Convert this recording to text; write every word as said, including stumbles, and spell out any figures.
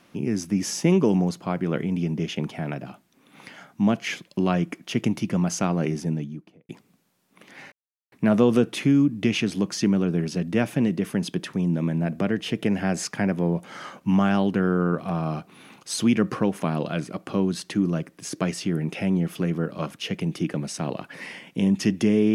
is the single most popular Indian dish in Canada, much like chicken tikka masala is in the U K. Now, though the two dishes look similar, there's a definite difference between them, and that butter chicken has kind of a milder, uh, sweeter profile as opposed to like the spicier and tangier flavor of chicken tikka masala. And today,